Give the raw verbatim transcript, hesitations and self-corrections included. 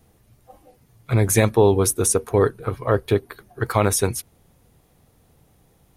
An example was the support of Arctic reconnaissance.